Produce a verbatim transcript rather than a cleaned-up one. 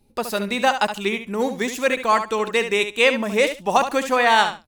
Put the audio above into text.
ਪਸੰਦੀਦਾ ਐਥਲੀਟ ਨੂੰ ਵਿਸ਼ਵ ਰਿਕਾਰਡ ਤੋੜਦੇ ਦੇਖ ਕੇ ਮਹੇਸ਼ ਬਹੁਤ ਖੁਸ਼ ਹੋਇਆ।